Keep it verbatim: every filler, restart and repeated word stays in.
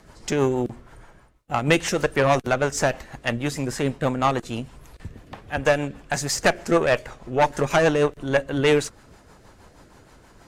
to uh, make sure that we're all level set and using the same terminology. And then as we step through it, walk through higher la la layers